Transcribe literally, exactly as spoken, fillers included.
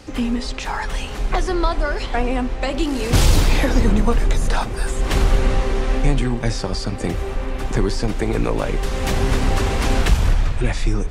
name is Charlie. As a mother, I am begging you. You're the only one who can stop this. Andrew, I saw something. There was something in the light. And I feel it.